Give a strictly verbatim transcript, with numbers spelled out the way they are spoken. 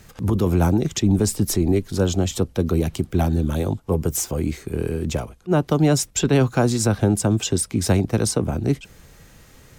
budowlanych czy inwestycyjnych, w zależności od tego, jakie plany mają wobec swoich y, działek. Natomiast przy tej okazji zachęcam wszystkich zainteresowanych,